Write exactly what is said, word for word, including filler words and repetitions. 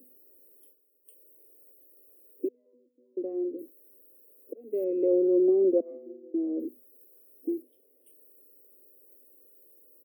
Ndande ɗo nder lewru maundu ha duniyaru.